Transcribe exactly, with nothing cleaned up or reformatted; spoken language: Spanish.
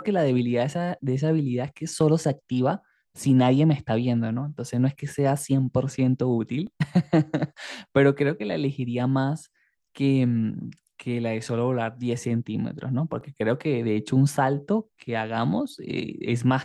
que la debilidad de esa, de esa habilidad es que solo se activa si nadie me está viendo, ¿no? Entonces no es que sea cien por ciento útil, pero creo que la elegiría más que, mm, que la de solo volar diez centímetros, ¿no? Porque creo que de hecho un salto que hagamos eh, es más